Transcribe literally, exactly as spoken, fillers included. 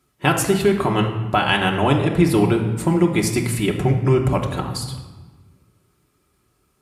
Herzlich willkommen bei einer neuen Episode vom Logistik vier Punkt null Podcast.